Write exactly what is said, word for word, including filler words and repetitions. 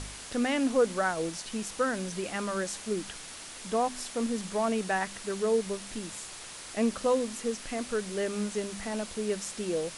To manhood roused, he spurns the amorous flute, doffs from his brawny back the robe of peace, and clothes his pampered limbs in panoply of steel,